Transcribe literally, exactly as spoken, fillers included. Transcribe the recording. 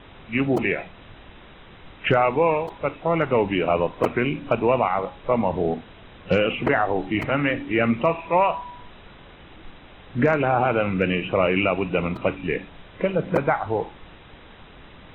جيبوا لي. شابه قد قال جوبي هذا الطفل قد وضع فمه اصبعه في فمه يمتص، قالها هذا من بني اسرائيل لا بد من قتله. قالت دعه